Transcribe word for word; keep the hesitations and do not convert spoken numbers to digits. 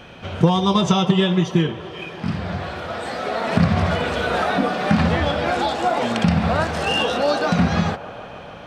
Puanlama saati gelmiştir.